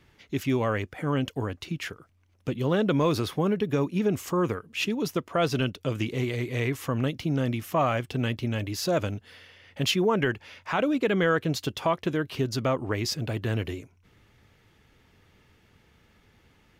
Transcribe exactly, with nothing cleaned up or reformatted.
if you are a parent or a teacher. But Yolanda Moses wanted to go even further. She was the president of the A A A from nineteen ninety-five to nineteen ninety-seven, and she wondered, how do we get Americans to talk to their kids about race and identity?